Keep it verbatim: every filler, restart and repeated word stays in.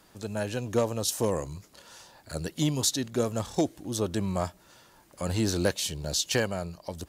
The Nigerian Governors Forum and the Imo State Governor Hope Uzodimma on his election as chairman of the